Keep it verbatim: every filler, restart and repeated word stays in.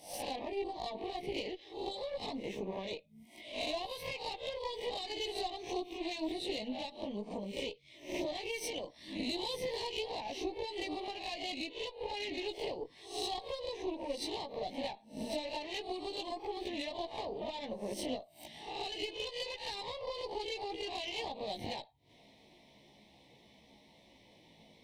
তারপরে এবং অপরাধীদের কোমর ভাঙতে শুরু করে। এই অবস্থায় ঘটনার মধ্যে বাঙালির চরম শত্রু হয়ে উঠেছিলেন প্রাক্তন মুখ্যমন্ত্রী। শোনা গিয়েছিল বিমল সিনহা কিংবা সুখরাম দেববর্মার কাজে বিপ্লব কুমারের বিরুদ্ধেও চক্রান্ত শুরু করেছিল অপরাধীরা, যার কারণে পূর্বতন মুখ্যমন্ত্রীর নিরাপত্তাও বাড়ানো হয়েছিল। ফলে বিপ্লব দেবের তেমন কোনো ক্ষতি করতে পারেনি অপরাধীরা।